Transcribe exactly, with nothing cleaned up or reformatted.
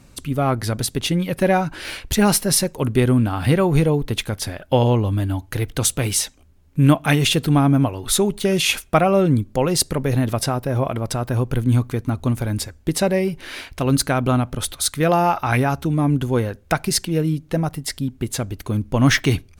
Zpívá k zabezpečení Ethera, přihlaste se k odběru na herohero.co lomeno Cryptospace. No a ještě tu máme malou soutěž. V paralelní Polis proběhne dvacátého a dvacátého prvního května konference Pizza Day. Ta loňská byla naprosto skvělá a já tu mám dvoje taky skvělý tematický pizza Bitcoin ponožky.